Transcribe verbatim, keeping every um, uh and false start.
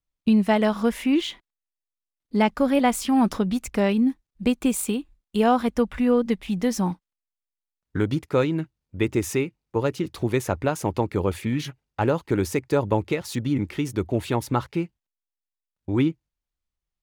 Une valeur refuge? La corrélation entre Bitcoin, B T C, et or est au plus haut depuis deux ans. Le Bitcoin, B T C, aurait-il trouvé sa place en tant que refuge, alors que le secteur bancaire subit une crise de confiance marquée? Oui.